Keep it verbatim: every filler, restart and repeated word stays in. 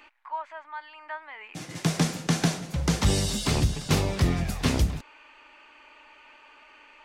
cosas más lindas me dices.